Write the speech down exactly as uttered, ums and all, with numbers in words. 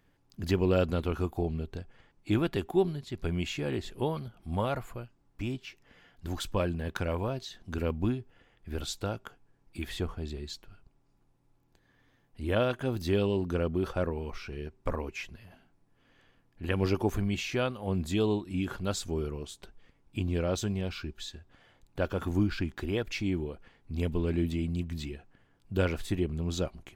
где была одна только комната, и в этой комнате помещались он, Марфа, печь, двухспальная кровать, гробы, верстак и все хозяйство. Яков делал гробы хорошие, прочные. Для мужиков и мещан он делал их на свой рост и ни разу не ошибся, так как выше и крепче его не было людей нигде, даже в тюремном замке.